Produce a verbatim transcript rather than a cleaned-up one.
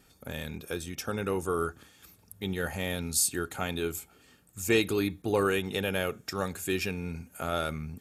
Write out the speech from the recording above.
And as you turn it over in your hands, you're kind of vaguely blurring in and out drunk vision um,